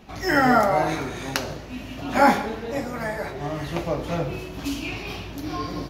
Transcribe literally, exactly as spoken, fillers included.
Ah, eccola. Ah,